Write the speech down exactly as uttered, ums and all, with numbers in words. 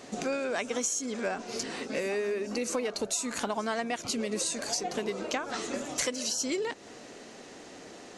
peu agressive. Euh, des fois il y a trop de sucre, alors on a l'amertume et le sucre c'est très délicat, très difficile.